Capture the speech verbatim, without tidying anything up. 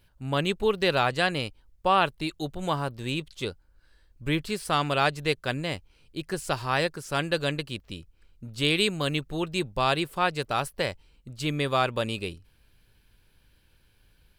मणिपुर दे राजा ने भारती उपमहाद्वीप च ब्रिटिश सामराज दे कन्नै इक सहायक संढ-गंढ कीती, जेह्‌ड़ी मणिपुर दी बाह्‌री फ्हाजत आस्तै जिम्मेवार बनी गेई।